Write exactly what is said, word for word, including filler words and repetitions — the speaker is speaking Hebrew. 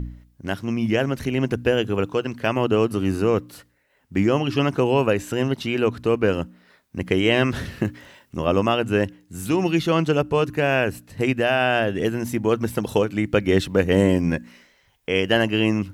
אנחנו מיד מתחילים את הפרק, אבל קודם כמה הודעות זריזות. ביום ראשון הקרוב, ה-עשרים ותשעה לאוקטובר, נקיים, נורא לומר את זה, זום ראשון של הפודקאסט. היי דד, איזה נסיבות משמחות להיפגש בהן. דנה גרין